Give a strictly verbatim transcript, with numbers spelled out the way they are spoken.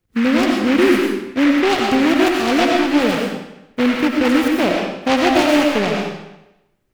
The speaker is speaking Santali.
ᱱᱚᱣᱟ ᱜᱷᱩᱲᱤ ᱩᱱᱠᱩᱣᱟᱜ ᱫᱩᱣᱟᱹᱨ ᱨᱮ ᱟᱞᱚ ᱫᱚᱦᱚᱭᱟ᱾ ᱩᱱᱠᱩ ᱯᱩᱞᱤᱥ ᱠᱚ ᱦᱚᱦᱚ ᱫᱟᱲᱮᱭᱟᱠᱚᱣᱟ᱾